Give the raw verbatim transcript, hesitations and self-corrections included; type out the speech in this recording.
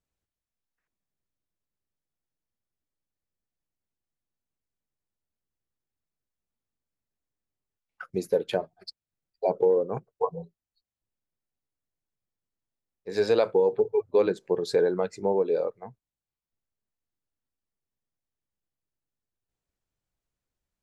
míster Champ, el apodo, ¿no? Bueno, ese es el apodo por los goles, por ser el máximo goleador, ¿no?